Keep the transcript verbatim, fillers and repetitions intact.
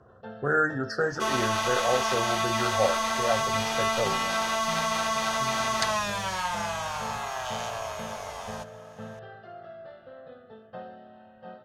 Where your treasure is, there also will be your heart. Det är alltså inspektören.